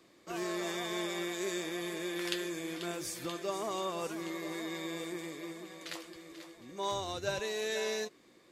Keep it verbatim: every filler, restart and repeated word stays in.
است داری مادر